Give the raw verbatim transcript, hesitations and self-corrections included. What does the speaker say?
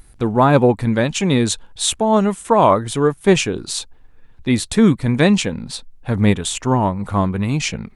The rival convention is spawn of frogs or of fishes. These two conventions have made a strong combination.